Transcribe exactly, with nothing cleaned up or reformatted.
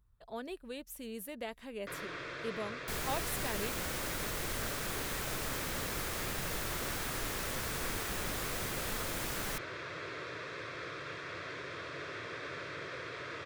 অনেক ওয়েব সিরিজে দেখা গেছে এবং হটস্টারে